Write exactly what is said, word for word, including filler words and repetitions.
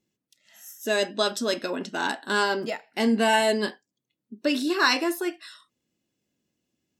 So I'd love to, like, go into that. Um, yeah. And then, but yeah, I guess, like,